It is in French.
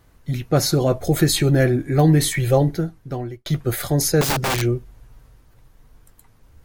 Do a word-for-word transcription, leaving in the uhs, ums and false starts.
Il passera professionnel l'année suivante dans l'équipe française des Jeux.